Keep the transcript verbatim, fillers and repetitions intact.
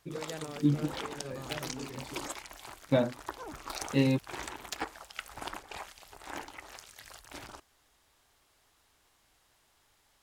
Yo ya no, yo no estoy viendo nada. Claro. Eh,